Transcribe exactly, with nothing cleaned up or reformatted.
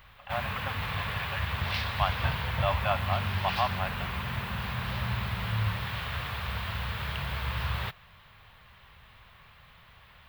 പ്രധാനപ്പെട്ട മന്നൻ ഗൗലാർ ഖാൻ മഹാഭാരതം.